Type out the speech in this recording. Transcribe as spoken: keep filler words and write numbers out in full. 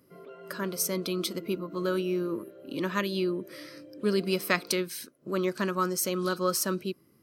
condescending to the people below you? You know, how do you really be effective when you're kind of on the same level as some people?